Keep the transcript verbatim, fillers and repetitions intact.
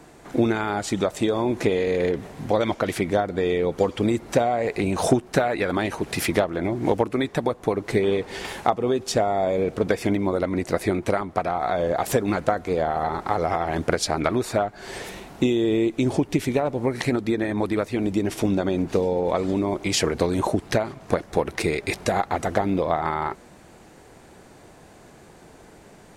Una situación que podemos calificar de oportunista, injusta y además injustificable, ¿no? Oportunista pues porque aprovecha el proteccionismo de la administración Trump para eh, hacer un ataque a, a las empresas andaluzas. Eh, injustificada pues porque es que no tiene motivación ni tiene fundamento alguno, y sobre todo injusta pues porque está atacando a